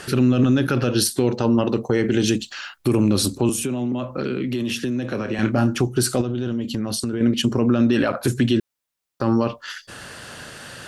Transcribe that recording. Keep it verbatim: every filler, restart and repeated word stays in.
yatırımlarını ne kadar riskli ortamlarda koyabilecek durumdasın? Pozisyon alma e, genişliğin ne kadar? Yani ben çok risk alabilirim Ekin. Aslında benim için problem değil. Aktif bir gelir var.